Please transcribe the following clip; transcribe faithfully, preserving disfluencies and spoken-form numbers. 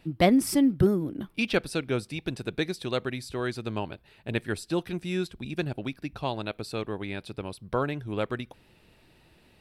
Benson Boone. Each episode goes deep into the biggest celebrity stories of the moment. And if you're still confused, we even have a weekly call-in episode where we answer the most burning celebrity